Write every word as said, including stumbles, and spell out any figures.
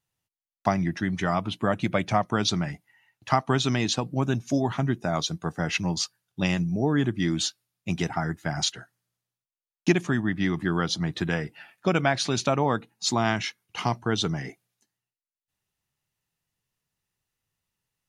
Find Your Dream Job is brought to you by Top Resume. Top Resume has helped more than four hundred thousand professionals land more interviews and get hired faster. Get a free review of your resume today. Go to maxlist.org slash top resume.